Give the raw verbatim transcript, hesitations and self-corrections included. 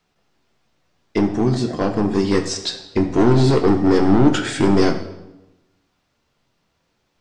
Impulse brauchen wir jetzt, Impulse und mehr Mut für mehr